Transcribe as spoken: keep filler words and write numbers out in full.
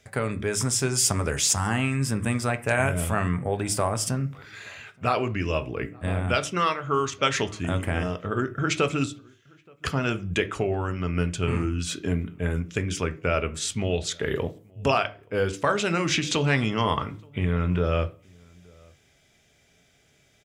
Black-owned businesses, some of their signs and things like that yeah. from Old East Austin? That would be lovely. Yeah. Uh, that's not her specialty. Okay. Uh, her her stuff is kind of decor and mementos mm. and, and things like that of small scale. But as far as I know, she's still hanging on. And uh,